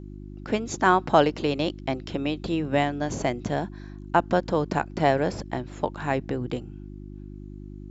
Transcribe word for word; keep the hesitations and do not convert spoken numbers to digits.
Queenstown Polyclinic and Community Wellness Centre, Upper Toh Tuck Terrace and Fook Hai Building.